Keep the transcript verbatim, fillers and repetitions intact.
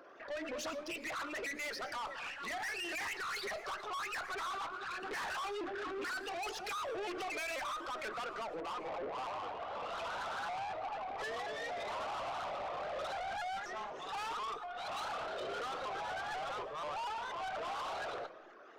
कोई मुसद्दी भी हम नहीं दे सका। ये लेना, ये तकवा, ये बलावत कह रहा हूं मैं तो उसका हूं जो मेरे आका के दर का गुलाम हुआ।